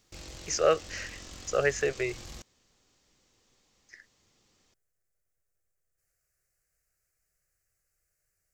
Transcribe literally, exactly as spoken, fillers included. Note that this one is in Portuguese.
E só, só receber.